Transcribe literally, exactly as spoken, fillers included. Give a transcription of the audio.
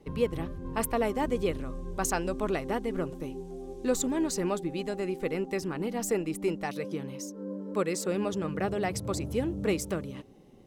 de piedra hasta la edad de hierro, pasando por la edad de bronce. Los humanos hemos vivido de diferentes maneras en distintas regiones. Por eso hemos nombrado la exposición Prehistoria.